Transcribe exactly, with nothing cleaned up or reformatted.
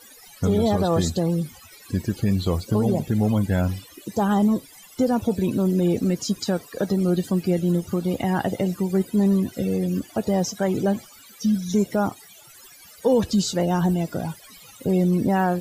Det er der også stadig. Det, det findes også. Det, oh, må, ja. det må man gerne. Der er nogle, det, der er problemet med, med TikTok, og den måde, det fungerer lige nu på, det er, at algoritmen øh, og deres regler, de ligger... Åh, oh, de er svære at have med at gøre. Øh, jeg